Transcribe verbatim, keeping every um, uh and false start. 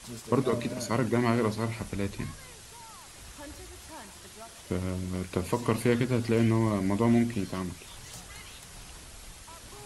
برضو اكيد اسعار الجامعة غير اسعار الحفلات يعني. فانت تفكر فيها كده هتلاقي ان هو الموضوع ممكن يتعمل.